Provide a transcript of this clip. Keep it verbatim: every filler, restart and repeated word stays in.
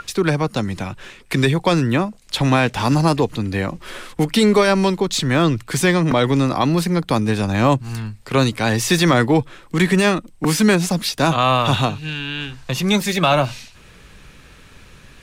시도를 해봤답니다. 근데 효과는요? 정말 단 하나도 없던데요. 웃긴 거에 한번 꽂히면 그 생각 말고는 아무 생각도 안 들잖아요. 음. 그러니까 애쓰지 말고 우리 그냥 웃으면서 삽시다. 아, 음. 신경 쓰지 마라.